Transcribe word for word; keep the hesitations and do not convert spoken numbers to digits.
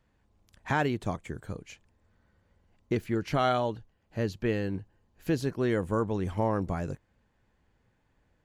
How do you talk to your coach? If your child has been physically or verbally harmed by the